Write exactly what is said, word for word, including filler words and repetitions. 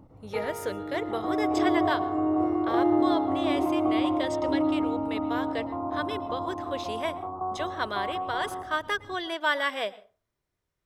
यह सुनकर बहुत अच्छा लगा। आपको अपने ऐसे नए कस्टमर के रूप में पाकर हमें बहुत खुशी है, जो हमारे पास खाता खोलने वाला है।